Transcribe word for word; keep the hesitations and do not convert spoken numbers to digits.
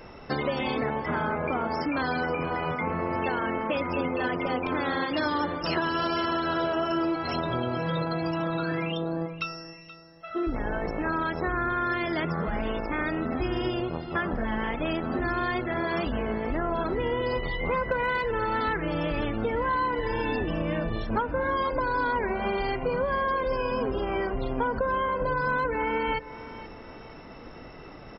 Spin a puff of smoke, start hissing like a can of Coke. Who knows, not I, let's wait and see. I'm glad it's neither you nor me. Your grandma, if you only knew. Oh grandma, if you only knew. Oh grandma.